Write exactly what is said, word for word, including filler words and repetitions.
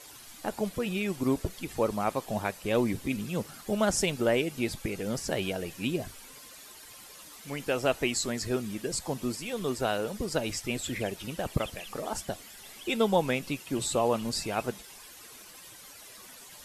Acompanhei o grupo que formava com Raquel e o filhinho uma assembleia de esperança e alegria. Muitas afeições reunidas conduziam-nos a ambos a extenso jardim da própria crosta, e no momento em que o sol anunciava